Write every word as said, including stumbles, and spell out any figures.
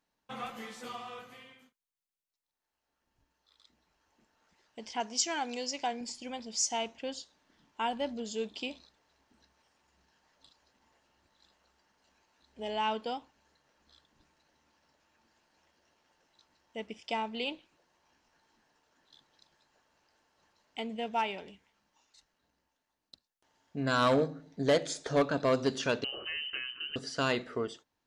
The traditional musical instruments of Cyprus are the bouzouki, the lauto, the pithkablin, and the violin. Now, let's talk about the traditions of Cyprus.